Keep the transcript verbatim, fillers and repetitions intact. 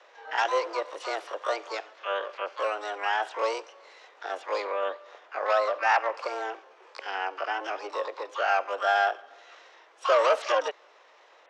I didn't get the chance to thank him for, for filling in last week as we were away at Bible camp, uh, but I know he did a good job with that. So let's go to